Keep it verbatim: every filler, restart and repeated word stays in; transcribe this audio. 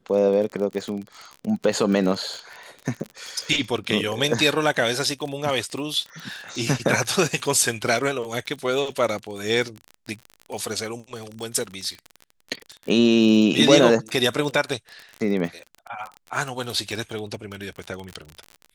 puede ver, creo que es un, un peso menos. Sí, porque yo me entierro la cabeza así como un avestruz y trato de concentrarme lo más que puedo para poder di- ofrecer un, un buen servicio. Y Y bueno, Diego, de- quería preguntarte. sí, dime. Ah, ah, no, bueno, si quieres pregunta primero y después te hago mi pregunta.